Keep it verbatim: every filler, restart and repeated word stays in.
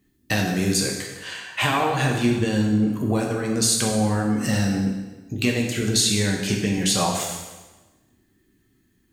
and the music. How have you been weathering the storm and getting through this year and keeping yourself